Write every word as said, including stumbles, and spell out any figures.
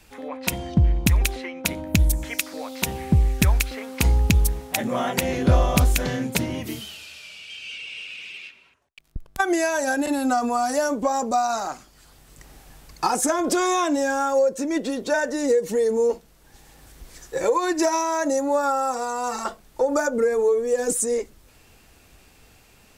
watching, don't change it, keep watching, don't change it. And one day Lawson T V. Amia nini na mwayempa ba. Asamto yania otimi chichaji efremu. Euja ni mwa obebre wo wiase.